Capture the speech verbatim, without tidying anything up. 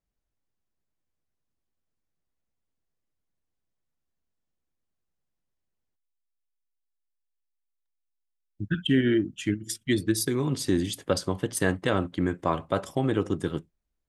En fait, Tu, tu m'excuses deux secondes, c'est juste parce qu'en fait, c'est un terme qui me parle pas trop, mais l'autodir-